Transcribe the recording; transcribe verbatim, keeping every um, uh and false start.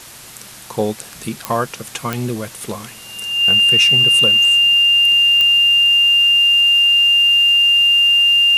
called The Art of Tying the Wet Fly and Fishing the Flymph.